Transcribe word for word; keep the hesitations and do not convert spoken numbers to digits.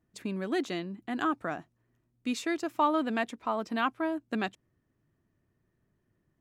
between religion and opera. Be sure to follow the Metropolitan Opera, the Met-